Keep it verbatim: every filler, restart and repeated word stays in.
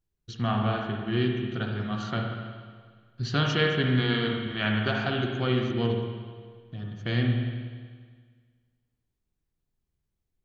تسمع بقى في البيت وتريح دماغك. بس أنا شايف إن يعني ده حل كويس برضه، يعني فاهم.